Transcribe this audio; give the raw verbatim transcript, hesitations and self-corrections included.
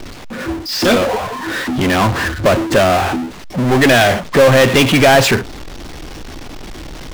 So, you know, but uh, we're going to go ahead. Thank you guys for